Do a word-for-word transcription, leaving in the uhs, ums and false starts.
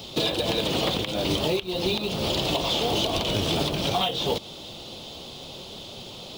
هي دي مخصوصة.